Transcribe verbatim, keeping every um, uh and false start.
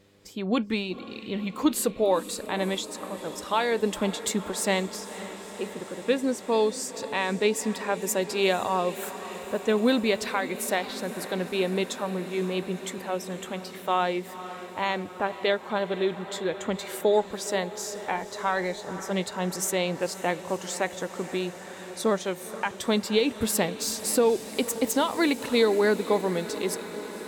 he would be, you know, he could support an emissions cut that was higher than twenty-two percent. If you look at the Business Post, um, they seem to have this idea of that there will be a target set, that there's going to be a midterm review maybe in two thousand twenty-five, and um, that they're kind of alluding to a twenty-four percent uh, target, and the Sunday Times is saying that the agriculture sector could be sort of at twenty-eight percent. So it's it's not really clear where the government is